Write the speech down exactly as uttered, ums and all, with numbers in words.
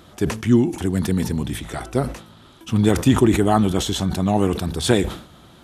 più frequentemente modificata. Sono gli articoli che vanno dal sessantanove all'ottantasei.